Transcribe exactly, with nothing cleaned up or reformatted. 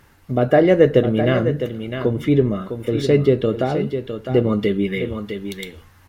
Batalla determinant, confirma el setge total de Montevideo.